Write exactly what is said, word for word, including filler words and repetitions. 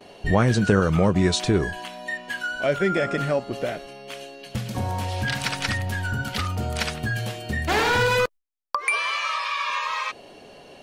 Why isn't there a Morbius two? I think I can help with that.